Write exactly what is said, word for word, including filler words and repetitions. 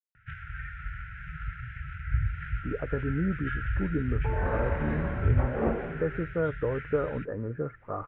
Die Akademie bietet Studienmöglichkeiten in tschechischer, deutscher und englischer Sprache.